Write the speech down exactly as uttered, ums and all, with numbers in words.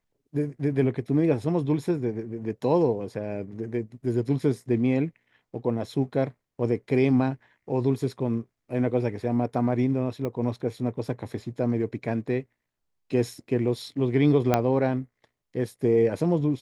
de, de- de lo que tú me digas, somos dulces de, de- de- de todo, o sea, de- de- desde dulces de miel o con azúcar o de crema o dulces con, hay una cosa que se llama tamarindo, no sé si lo conozcas, es una cosa cafecita medio picante, que es que los, los gringos la adoran. Este, hacemos dul-